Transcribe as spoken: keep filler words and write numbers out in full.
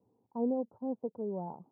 I know perfectly well